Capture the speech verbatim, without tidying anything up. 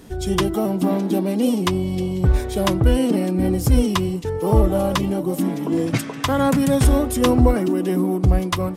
She dey come from Germany, champagne and Hennessy. Oh Lord, you no go feel it. And I be the salt young boy where they hold my gun.